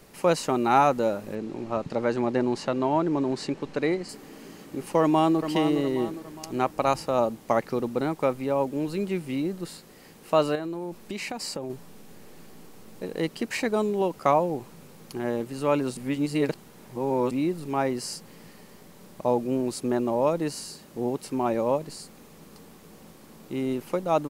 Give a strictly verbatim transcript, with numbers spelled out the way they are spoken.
Foi acionada é, através de uma denúncia anônima no cento e cinquenta e três, informando, informando que na praça do Parque Ouro Branco havia alguns indivíduos fazendo pichação. A equipe chegando no local, é, visualizou os vídeos, mas alguns menores, outros maiores, e foi dado